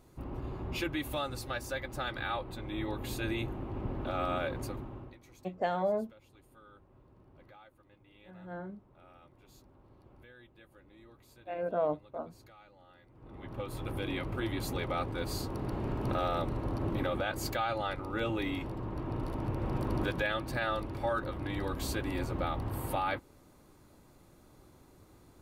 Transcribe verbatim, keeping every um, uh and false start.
Should be fun. This is my second time out to New York City. Uh, it's an interesting place, especially for a guy from Indiana. Uh-huh. Um, just very different. New York City, if you even look at the skyline, and we posted a video previously about this. Um, you know, that skyline really, the downtown part of New York City is about five